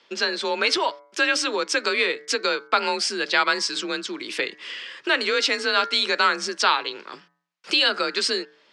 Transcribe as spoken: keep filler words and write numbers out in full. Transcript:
证说没错，这就是我这个月这个办公室的加班时数跟助理费，那你就会牵涉到第一个当然是诈领嘛，第二个就是